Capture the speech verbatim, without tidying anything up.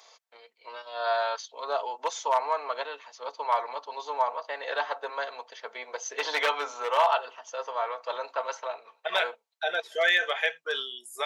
إمم، ما اسمه إيه ده، بُص هو عمومًا مجال الحاسبات ومعلومات ونظم معلومات يعني إلى حدٍ ما متشابهين، بس إيه اللي جاب الزراعة للحاسبات ومعلومات والّا أنت مثلًا أنا حابب أنا شوية باحب الز